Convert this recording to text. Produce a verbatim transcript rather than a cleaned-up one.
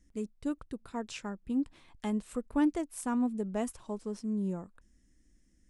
they took to card sharping and frequented some of the best hotels in New York.